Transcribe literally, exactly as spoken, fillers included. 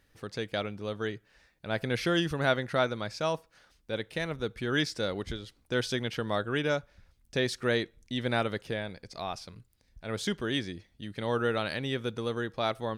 for takeout and delivery. And I can assure you from having tried them myself that a can of the Purista, which is their signature margarita, tastes great. Even out of a can, it's awesome. And it was super easy. You can order it on any of the delivery platforms.